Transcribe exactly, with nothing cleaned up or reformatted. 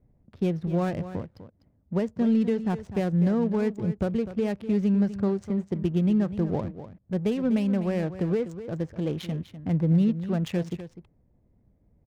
Kiev's war effort. Western leaders have spared no words in publicly accusing Moscow since the beginning of the war, but they remain aware of the risks of escalation and the need to ensure security.